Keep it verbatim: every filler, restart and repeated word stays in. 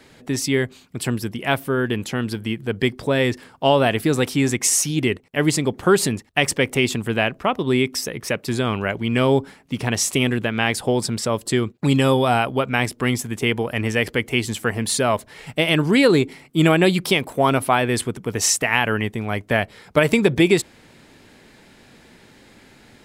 this year in terms of the effort, in terms of the, the big plays, all that. It feels like he has exceeded every single person's expectation for that, probably ex- except his own, right? We know the kind of standard that Max holds himself to. We know uh, what Max brings to the table and his expectations for himself. And, and really, you know, I know you can't quantify this with, with a stat or anything like that, but I think the biggest